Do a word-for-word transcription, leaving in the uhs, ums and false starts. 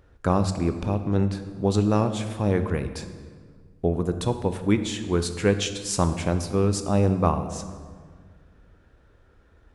Ghastly apartment was a large fire grate, over the top of which were stretched some transverse iron bars.